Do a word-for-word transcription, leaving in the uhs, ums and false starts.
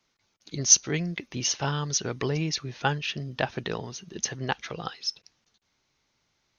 In spring, these farms are ablaze with Vanchian daffodils that have naturalized.